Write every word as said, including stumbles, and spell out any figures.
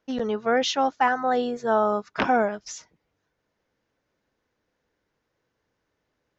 universal families of curves.